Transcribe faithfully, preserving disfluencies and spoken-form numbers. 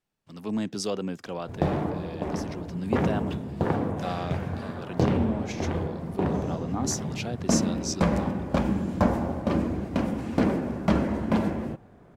новими епізодами відкривати, досліджувати нові теми. Та радіємо, що ви обрали нас, залишайтеся з нами.